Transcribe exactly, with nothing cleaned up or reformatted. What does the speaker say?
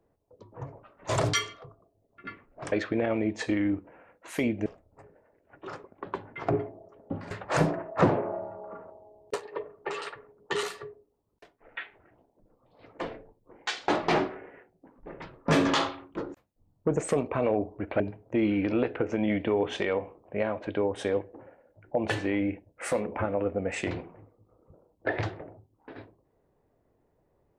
We now need to feed the With the front panel replaced, the lip of the new door seal, the outer door seal, onto the front panel of the machine.